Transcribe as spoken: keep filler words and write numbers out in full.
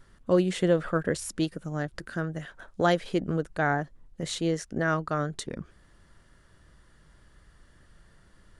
Oh, you should have heard her speak of the life to come, the life hidden with God that she is now gone to.